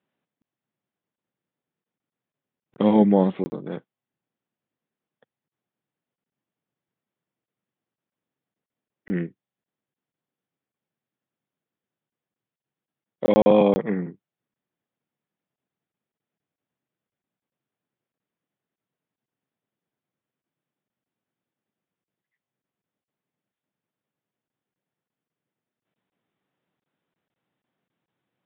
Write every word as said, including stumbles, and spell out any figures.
ああ、まあ、そうだね。うん。ああ、うん。